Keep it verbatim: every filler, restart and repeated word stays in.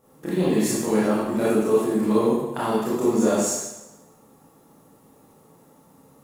Príjemne by som povedal, na to dlho, ale potom zas